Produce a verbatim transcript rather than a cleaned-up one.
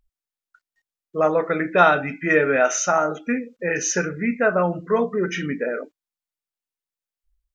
La località di Pieve a Salti è servita da un proprio cimitero.